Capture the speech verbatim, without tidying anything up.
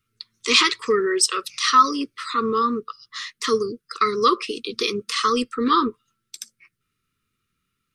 The headquarters of Taliparamba Taluk are located in Taliparamba.